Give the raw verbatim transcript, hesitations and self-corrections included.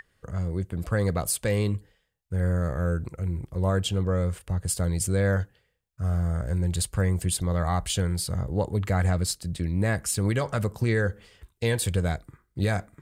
Uh, we've been praying about Spain. There are a, a large number of Pakistanis there. Uh, and then just praying through some other options. Uh, what would God have us to do next? And we don't have a clear answer to that yet.